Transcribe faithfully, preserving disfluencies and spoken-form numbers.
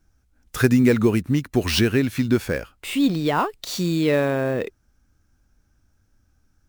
Trading algorithmique pour gérer le fil de fer. Puis il y a qui... Euh...